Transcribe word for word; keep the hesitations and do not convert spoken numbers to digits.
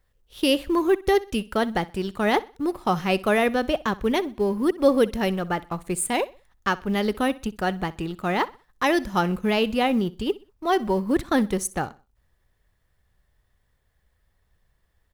শেষ মুহূৰ্তত টিকট বাতিল কৰাত মোক সহায় কৰাৰ বাবে আপোনাক বহুত বহুত ধন্যবাদ অফিচাৰ। আপোনালোকৰ টিকট বাতিল কৰা আৰু ধন ঘূৰাই দিয়াৰ নীতিত মই বহুত সন্তুষ্ট।